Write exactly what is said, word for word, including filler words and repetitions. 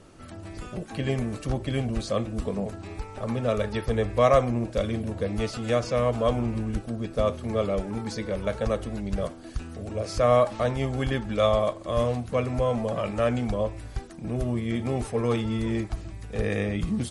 o kelen cogo kelen don san dugu kɔnɔ an bɛna lajɛ fɛnɛ baara minnu talen don ka ɲɛsin yaasa maa minnu bɛ wuli k'u bɛ taa tunga la olu bɛ se ka lakana cogo min na o la sa an ye wele bila an balima ma naani ma n'o ye n'o fɔlɔ ye